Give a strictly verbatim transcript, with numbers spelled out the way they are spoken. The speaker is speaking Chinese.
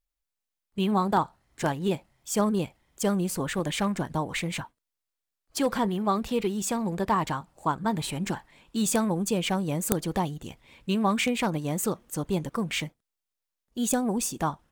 冥王道：转业消孽，将你所受的伤转到我身上。就看冥王贴着异香龙的大掌缓慢地旋转，异香龙见伤颜色就淡一点，冥王身上的颜色则变得更深。异香龙喜道：